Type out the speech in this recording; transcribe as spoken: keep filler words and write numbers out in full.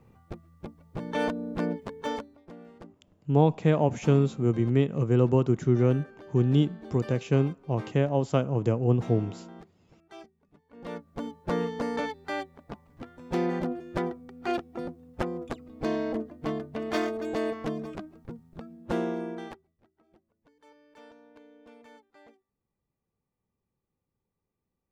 More care options will be made available to children who need protection or care outside of their own homes.